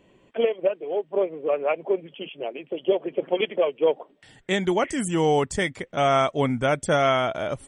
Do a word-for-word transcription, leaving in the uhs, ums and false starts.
claim that the whole process was unconstitutional. It's a joke. It's a political joke. And what is your take uh, on that uh,